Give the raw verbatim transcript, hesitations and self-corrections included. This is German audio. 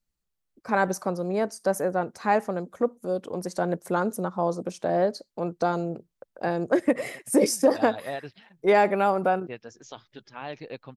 Cannabis konsumiert, dass er dann Teil von einem Club wird und sich dann eine Pflanze nach Hause bestellt und dann ähm, sich da, ja, ja, das, ja, genau, und dann ja, das ist doch total äh, kom